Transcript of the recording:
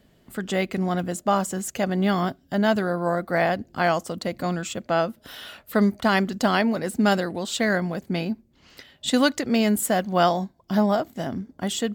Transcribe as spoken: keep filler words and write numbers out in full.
For Jake and one of his bosses, Kevin Yount, another Aurora grad I also take ownership of from time to time when his mother will share him with me. She looked at me and said, well, I love them. I should